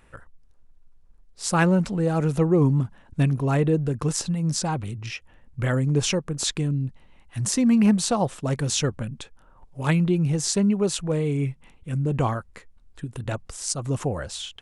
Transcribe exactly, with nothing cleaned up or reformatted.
Silently out of the room then glided the glistening savage, bearing the serpent skin, and seeming himself like a serpent, winding his sinuous way in the dark to the depths of the forest.